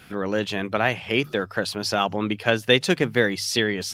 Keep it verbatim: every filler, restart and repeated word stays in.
religion, but I hate their Christmas album because they took it very seriously.